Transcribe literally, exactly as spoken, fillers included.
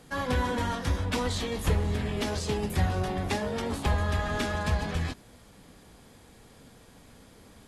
我是最有心脏的花。